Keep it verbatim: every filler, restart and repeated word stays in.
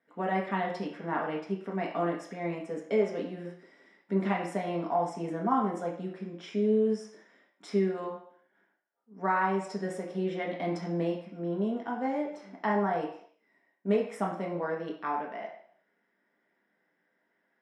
what I kind of take from that, what I take from my own experiences is what you've been kind of saying all season long, is like you can choose to rise to this occasion and to make meaning of it and like make something worthy out of it.